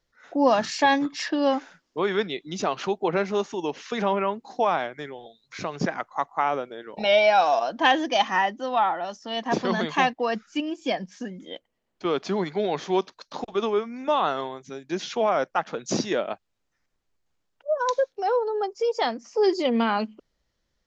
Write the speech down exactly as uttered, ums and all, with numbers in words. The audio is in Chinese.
过山车。我以为你你想说过山车的速度非常非常快，那种上下夸夸的那种。没有，它是给孩子玩的，所以它不能太过惊险刺激。对，结果你跟我说特别特别慢，我操，你这说话大喘气啊！对啊，就没有那么惊险刺激嘛。